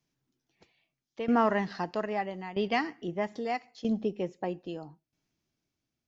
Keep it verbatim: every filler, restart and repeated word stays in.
Tema horren jatorriaren harira idazleak txintik ez baitio.